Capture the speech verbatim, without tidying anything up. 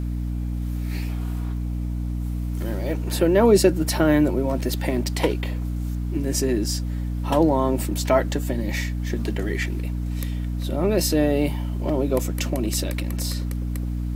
Alright, so now we set the time that we want this pan to take. And this is how long from start to finish should the duration be. So I'm going to say, why don't we go for twenty seconds.